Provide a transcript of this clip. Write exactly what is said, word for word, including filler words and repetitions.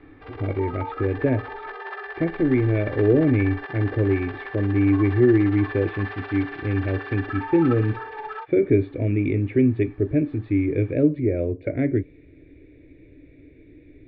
cardiovascular deaths. Katarina Oroni and colleagues from the Wihuri Research Institute in Helsinki, Finland, focused on the intrinsic propensity of L D L to aggregate.